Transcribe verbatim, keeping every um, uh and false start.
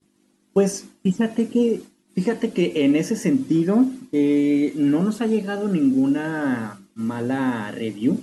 Pues fíjate que, fíjate que en ese sentido eh, no nos ha llegado ninguna mala review.